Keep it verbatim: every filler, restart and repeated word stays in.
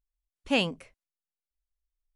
Pink.